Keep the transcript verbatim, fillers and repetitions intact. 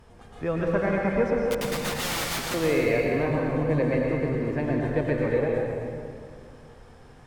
¿De dónde sacan estas piezas? Esto de algunos, algunos elementos que se utilizan en la industria petrolera.